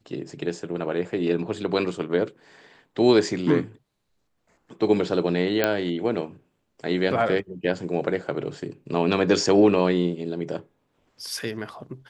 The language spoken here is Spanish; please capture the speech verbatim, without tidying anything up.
que se quiere ser una pareja y a lo mejor si lo pueden resolver, tú decirle, Mm, tú conversarlo con ella y bueno, ahí vean claro, ustedes qué hacen como pareja, pero sí, no, no meterse uno ahí en la mitad. sí, mejor.